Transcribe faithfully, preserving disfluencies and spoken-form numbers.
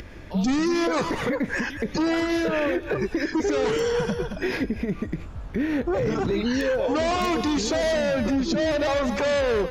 Oh, dude! Dude! So... No, Deshaun! Deshaun, that was good!